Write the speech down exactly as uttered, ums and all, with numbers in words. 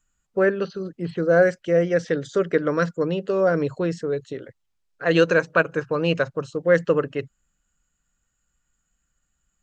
pueblos su- y ciudades que hay hacia el sur, que es lo más bonito a mi juicio de Chile. Hay otras partes bonitas, por supuesto, porque